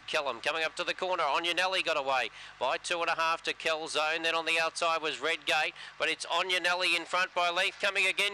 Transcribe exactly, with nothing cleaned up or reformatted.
Kellum coming up to the corner. Onyanelli got away by two and a half to Kelzone. Then on the outside was Redgate, but it's Onyanelli in front by length. Coming again